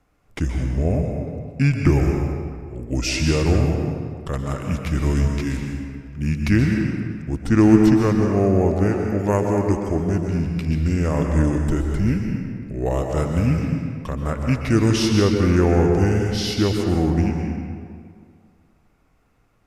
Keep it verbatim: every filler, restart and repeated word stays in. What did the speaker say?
Kĩhumo: indo, gũciarwo kana ikĩro ingĩ. Ningĩ, gũtirĩ ũtiganu o wothe ũgathondekwo mĩthingi-inĩ ya gĩũteti, wathani kana ikĩro cia thĩ yothe cia bũrũri.